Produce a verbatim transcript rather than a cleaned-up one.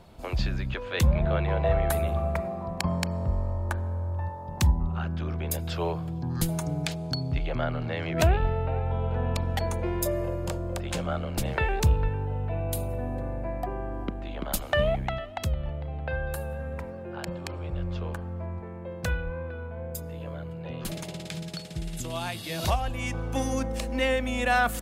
اون چیزی که فکر میکنی و نمیبینی از دوربین تو دیگه منو نمیبینی، دیگه منو نمیبینی، دیگه منو نمیبینی از دوربین تو دیگه منو نمیبینی. تو اگه حالیت بود نمیرفت